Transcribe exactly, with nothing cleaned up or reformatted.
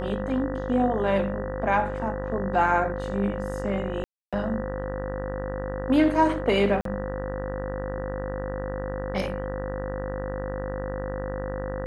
item que eu levo para a faculdade seria minha carteira. É.